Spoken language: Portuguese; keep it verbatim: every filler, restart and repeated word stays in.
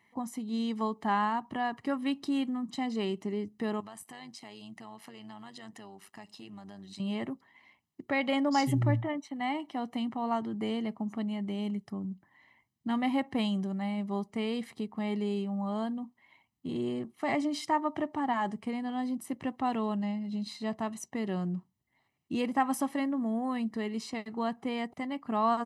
Consegui voltar pra porque eu vi que não tinha jeito, ele piorou bastante, aí então eu falei: "Não, não adianta eu ficar aqui mandando dinheiro e perdendo o mais Sim. importante, né, que é o tempo ao lado dele, a companhia dele e tudo". Não me arrependo, né, voltei, fiquei com ele um ano e foi a gente estava preparado, querendo ou não a gente se preparou, né, a gente já estava esperando. E ele estava sofrendo muito, ele chegou a ter até necrose